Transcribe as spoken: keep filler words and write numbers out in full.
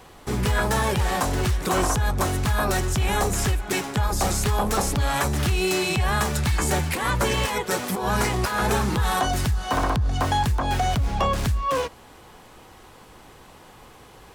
Твой запах в полотенце впитался, словно сладкий яд. Закаты — это твой аромат.